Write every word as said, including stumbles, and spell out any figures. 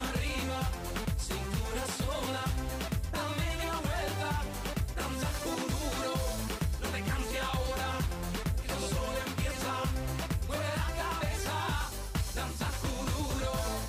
arriba, cintura sola, da media vuelta, danza duro, no te canses ahora, que solo empieza, mueve la cabeza, danza duro.